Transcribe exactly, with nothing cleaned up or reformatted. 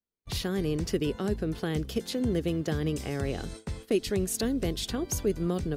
Shine into the open-plan kitchen living dining area, featuring stone bench tops with modern